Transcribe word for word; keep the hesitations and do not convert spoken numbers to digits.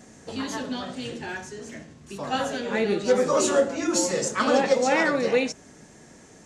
Accused of not paying taxes because of... Yeah, but those are abuses. I'm going to get you out of debt.